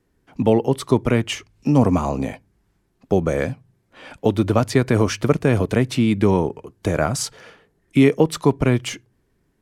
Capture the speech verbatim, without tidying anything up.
Bol ocko preč normálne. Po B, od dvadsiateho štvrtého tretieho do teraz je ocko preč